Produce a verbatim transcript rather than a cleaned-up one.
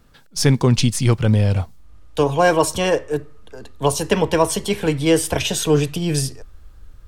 syn končícího premiéra. Tohle je vlastně, vlastně ty motivace těch lidí je strašně složitý vz...